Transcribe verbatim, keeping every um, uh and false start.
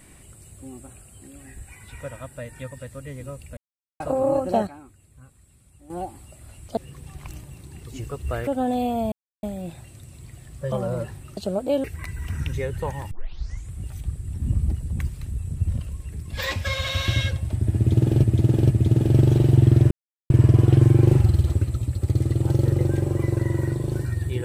ก็เดี๋ยวไปเที่ยวก็ไปตัวเดียวก็ไปโอ้จ้ะchỉ cóไปตัวนี้ไปเลยจะรถได้เยอะตัวห่อ